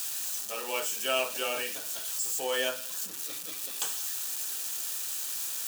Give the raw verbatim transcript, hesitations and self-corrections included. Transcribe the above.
Better watch your job, Johnny. Sequoia.